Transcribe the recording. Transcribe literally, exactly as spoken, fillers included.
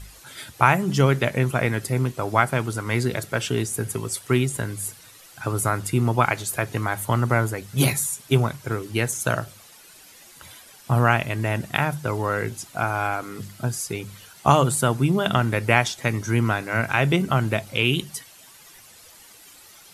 But I enjoyed their in-flight entertainment. The Wi-Fi was amazing, especially since it was free. Since I was on T-Mobile, I just typed in my phone number. I was like, yes, it went through. Yes, sir. All right, and then afterwards, um, let's see. Oh, so we went on the Dash ten Dreamliner. I've been on the eight.